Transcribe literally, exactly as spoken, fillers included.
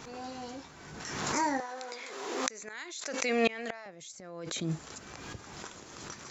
Ты знаешь, что ты мне нравишься очень?